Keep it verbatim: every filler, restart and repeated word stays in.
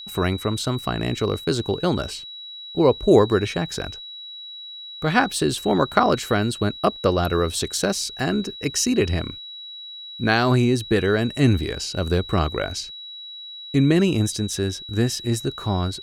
suffering from some financial or physical illness, or a poor British accent. Perhaps his former college friends went up the ladder of success and exceeded him. Now he is bitter and envious of their progress. In many instances, this is the cause